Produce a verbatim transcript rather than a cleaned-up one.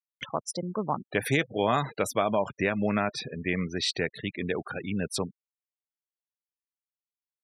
trotzdem gewonnen. Der Februar, das war aber auch der Monat, in dem sich der Krieg in der Ukraine zum